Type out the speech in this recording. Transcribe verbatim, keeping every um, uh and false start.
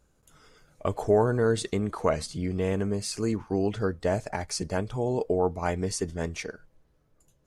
A coroner's inquest unanimously ruled her death accidental or by misadventure.